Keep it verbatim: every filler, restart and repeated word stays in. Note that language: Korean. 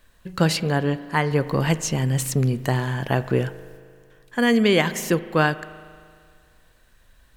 것인가를 알려고 하지 않았습니다. 라고요. 하나님의 약속과